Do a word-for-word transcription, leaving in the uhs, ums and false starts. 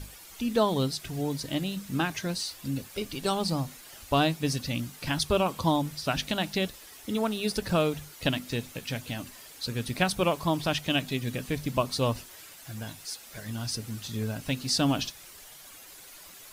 fifty dollars towards any mattress. You can get fifty dollars off by visiting casper.com slash connected, and you want to use the code connected at checkout. So go to casper.com slash connected, you'll get fifty bucks off, and that's very nice of them to do that. Thank you so much.